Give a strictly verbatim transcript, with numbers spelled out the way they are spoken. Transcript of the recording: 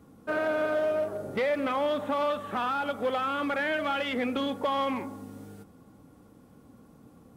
जे नौ सौ साल गुलाम रहने वाली हिंदू कौम